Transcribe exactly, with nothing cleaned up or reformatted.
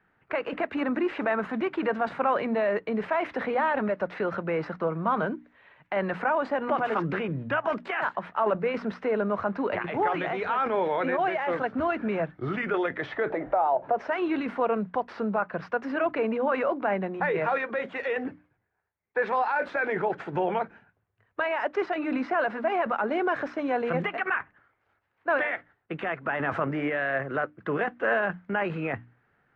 Kijk, ik heb hier een briefje bij me voor Dickie. Dat was vooral in de, in de vijftiger jaren werd dat veel gebezigd door mannen. En de vrouwen zijn er nog wel eens... van drie dubbeltjes! Ja, of alle bezemstelen nog aan toe. En ja, die ik kan dit niet aanhoren, hoor. Die hoor je eigenlijk nooit meer. Liederlijke schuttingtaal. Wat zijn jullie voor een potsenbakkers? Dat is er ook een, die hoor je ook bijna niet hey, meer. Hé, hou je een beetje in. Het is wel uitzending, godverdomme. Maar ja, het is aan jullie zelf. En wij hebben alleen maar gesignaleerd... Verdikke maar! Nou, ja. Ik krijg bijna van die uh, Tourette-neigingen. Uh,